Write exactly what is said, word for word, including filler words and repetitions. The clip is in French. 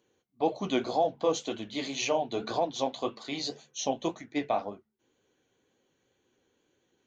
Beaucoup de grands postes de dirigeants de grandes entreprises sont occupés par eux.